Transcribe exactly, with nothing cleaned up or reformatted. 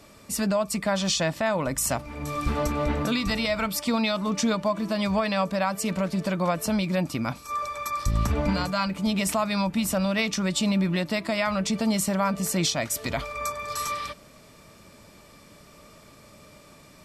Svedoci, kaže šef Euleksa. Lideri Evropske unije odlučuju o pokretanju vojne operacije protiv trgovaca migrantima. Na dan knjige slavimo pisanu reč u većini biblioteka, javno čitanje Cervantesa i Šekspira.